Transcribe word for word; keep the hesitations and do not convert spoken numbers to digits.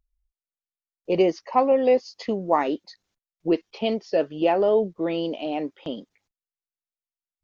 It is colorless to white with tints of yellow, green, and pink.